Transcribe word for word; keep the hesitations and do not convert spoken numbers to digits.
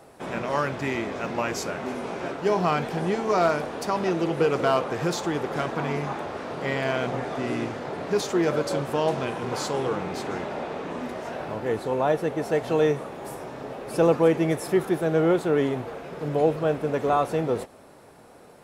and R and D at Lysec. Johan, can you uh, tell me a little bit about the history of the company and the history of its involvement in the solar industry? Okay, so Lysec is actually celebrating its fiftieth anniversary involvement in the glass industry.